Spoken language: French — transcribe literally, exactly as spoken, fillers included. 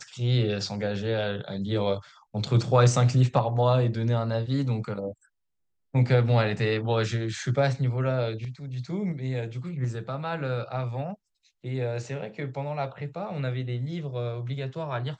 et elle s'engageait à, à lire euh, entre trois et cinq livres par mois et donner un avis. Donc, euh, donc euh, bon, elle était bon, je, je suis pas à ce niveau-là euh, du tout, du tout, mais euh, du coup, je lisais pas mal euh, avant. Et euh, c'est vrai que pendant la prépa, on avait des livres euh, obligatoires à lire